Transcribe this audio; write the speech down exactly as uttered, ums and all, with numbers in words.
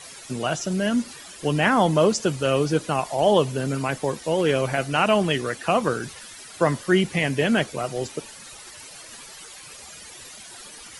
lessen them. Well, now most of those, if not all of them in my portfolio, have not only recovered from pre-pandemic levels, but